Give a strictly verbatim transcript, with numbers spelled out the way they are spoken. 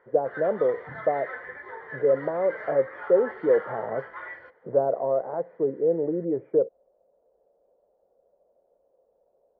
exact number, but the amount of sociopaths that are actually in leadership